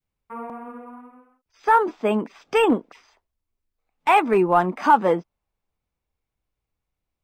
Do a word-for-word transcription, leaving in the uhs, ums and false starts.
Something stinks. Everyone covers